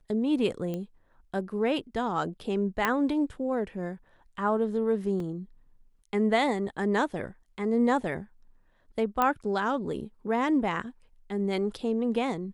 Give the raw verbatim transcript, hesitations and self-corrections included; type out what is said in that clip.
Immediately, a great dog came bounding toward her out of the ravine, and then another and another. They barked loudly, ran back, and then came again.